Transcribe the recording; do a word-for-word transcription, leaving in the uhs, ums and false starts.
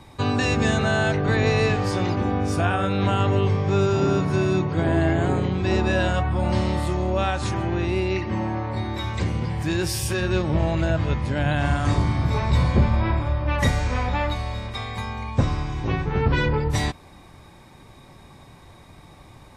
Digging our graves and silent marble above the ground. Baby, our bones will wash away, but this city won't ever drown.